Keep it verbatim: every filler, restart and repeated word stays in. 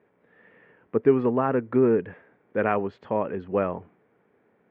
But there was a lot of good that I was taught as well.